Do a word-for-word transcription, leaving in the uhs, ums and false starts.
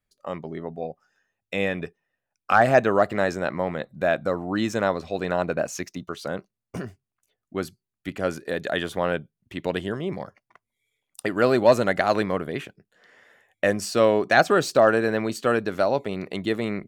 unbelievable. And I had to recognize in that moment that the reason I was holding on to that sixty percent was because it, I just wanted people to hear me more. It really wasn't a godly motivation. And so that's where it started. And then we started developing and giving